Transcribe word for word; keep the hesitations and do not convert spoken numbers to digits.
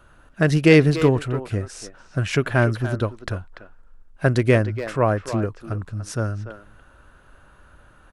And he gave his daughter a kiss, and shook hands with the doctor, and again tried to look unconcerned.